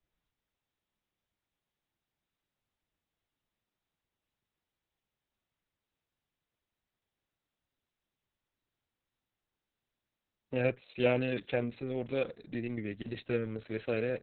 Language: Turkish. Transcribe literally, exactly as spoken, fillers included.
Evet, yani kendisi de orada dediğim gibi geliştirebilmesi vesaire